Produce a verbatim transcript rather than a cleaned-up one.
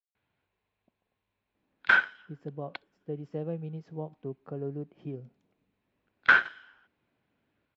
It's about thirty-seven minutes' walk to Kelulut Hill.